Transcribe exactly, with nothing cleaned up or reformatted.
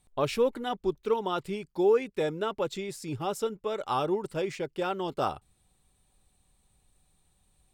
અશોકના પુત્રોમાંથી કોઈ તેમના પછી સિંહાસન પર આરૂઢ થઈ શક્યા નહોતા.